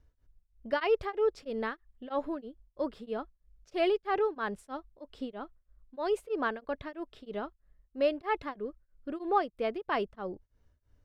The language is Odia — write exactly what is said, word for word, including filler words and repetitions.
ଗାଈଠାରୁ ଛେନା, ଲହୁଣୀ ଓ ଘିଅ, ଛେଳିଠାରୁ ମାଂସ ଓ କ୍ଷୀର, ମଇଁଷିମାନଙ୍କଠାରୁ କ୍ଷୀର, ମେଣ୍ଢାଠାରୁ ରୁମ ଇତ୍ୟାଦି ପାଇଥାଉ ।